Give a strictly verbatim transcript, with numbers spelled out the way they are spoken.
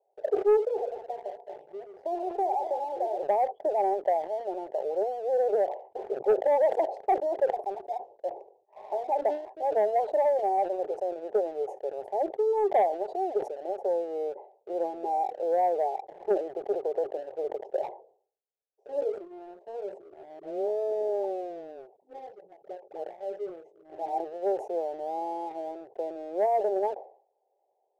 大事ですよね、本当に。いや、でもなんか